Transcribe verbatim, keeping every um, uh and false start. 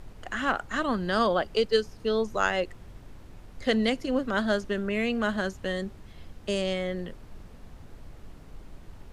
I I don't know, like, it just feels like connecting with my husband, marrying my husband, and